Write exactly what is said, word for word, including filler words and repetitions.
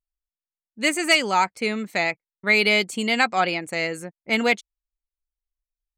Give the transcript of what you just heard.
This is a Locked Tomb fic rated teen and up audiences in which